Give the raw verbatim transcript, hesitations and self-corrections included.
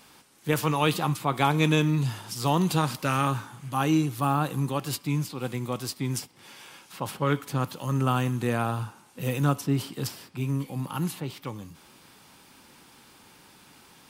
Wer von euch am vergangenen Sonntag dabei war im Gottesdienst oder den Gottesdienst verfolgt hat online, der erinnert sich, es ging um Anfechtungen.